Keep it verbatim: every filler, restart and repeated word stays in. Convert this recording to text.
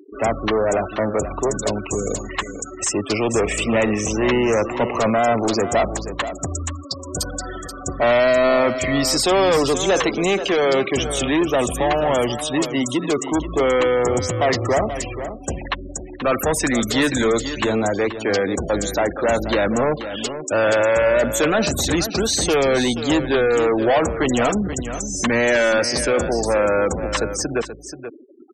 Quand là, à la fin de votre couple, donc euh, c'est toujours de finaliser euh, proprement vos étapes. Euh, puis c'est ça, aujourd'hui la technique euh, que j'utilise, dans le fond, euh, j'utilise des guides de coupe euh, Stylecraft. Dans le fond, c'est les guides là, qui viennent avec euh, les produits Stylecraft Gamma. Euh, habituellement, j'utilise plus euh, les guides euh, Wall Premium, mais euh, c'est ça pour, euh, pour ce type de...